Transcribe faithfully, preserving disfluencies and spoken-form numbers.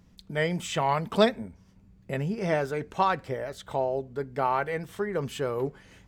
named Sean Clinton. And he has a podcast called The God and Freedom Show.